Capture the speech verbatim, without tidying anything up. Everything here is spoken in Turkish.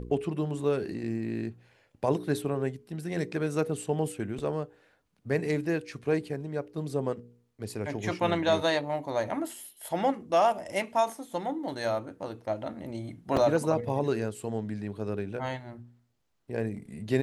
oturduğumuzda e, balık restoranına gittiğimizde genellikle ben zaten somon söylüyoruz ama ben evde çuprayı kendim yaptığım zaman mesela Yani çok hoşuma çupranın biraz gidiyor. daha yapımı kolay. Ama somon daha en pahalısı somon mu oluyor abi balıklardan? Yani buralarda Biraz daha bulabildiğimiz. pahalı yani somon bildiğim kadarıyla. Aynen. Yani